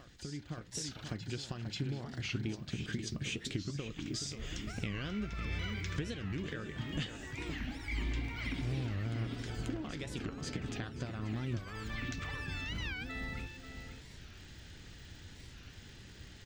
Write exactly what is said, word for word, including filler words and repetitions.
thirty parts. If I can just find two more, I should be able to increase my ship's capabilities and visit a new area. Alright. You know what, I guess you could just get tapped that online.